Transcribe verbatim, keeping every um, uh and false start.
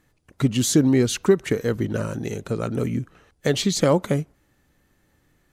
Could you send me a scripture every now and then? Because I know you. And she said, okay.